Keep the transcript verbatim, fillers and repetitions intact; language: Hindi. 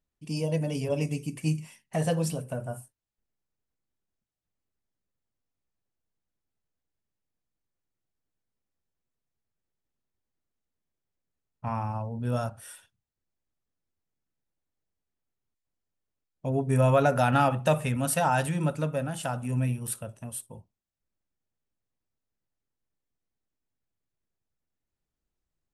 थी, अरे मैंने ये वाली देखी थी, ऐसा कुछ लगता था। हाँ वो विवाह, और वो विवाह वाला गाना अब इतना फेमस है आज भी, मतलब है ना, शादियों में यूज करते हैं उसको।